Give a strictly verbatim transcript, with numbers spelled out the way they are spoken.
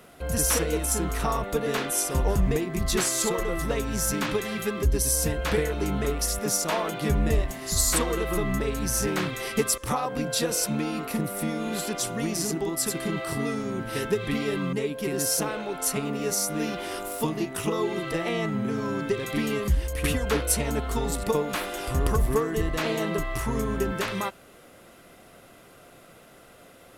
To say it's incompetence, or maybe just sort of lazy, but even the dissent barely makes this argument sort of amazing. It's probably just me confused. It's reasonable to conclude that being naked is simultaneously fully clothed and nude, that being puritanical's both perverted and a prude, and that my